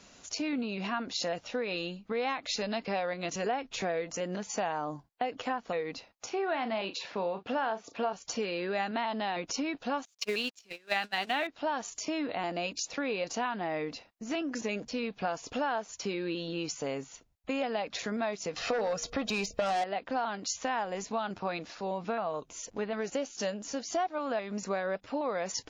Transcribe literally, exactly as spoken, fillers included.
two New Hampshire three, reaction occurring at electrodes in the cell. At cathode, two N H four plus plus two M n O two plus two E two M n O plus two N H three at anode, zinc zinc two plus plus two E uses. The electromotive force produced by a Leclanche cell is one point four volts, with a resistance of several ohms where a porous